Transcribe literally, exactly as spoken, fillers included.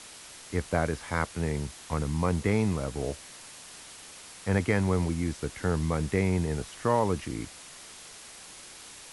if that is happening on a mundane level. And again, when we use the term mundane in astrology,